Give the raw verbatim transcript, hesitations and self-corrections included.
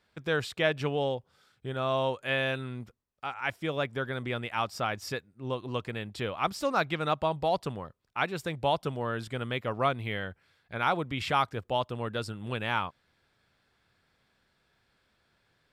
at their schedule, you know, and I feel like they're going to be on the outside sitting, look, looking in too. I'm still not giving up on Baltimore. I just think Baltimore is going to make a run here, and I would be shocked if Baltimore doesn't win out.